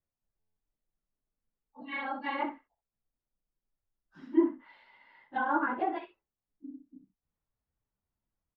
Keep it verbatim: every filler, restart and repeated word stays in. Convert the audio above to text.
Ok, ok. Rồi hỏi tiếp đi.